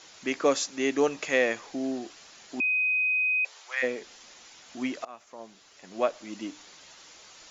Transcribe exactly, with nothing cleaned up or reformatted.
because they don't care who, who where we are from and what we did.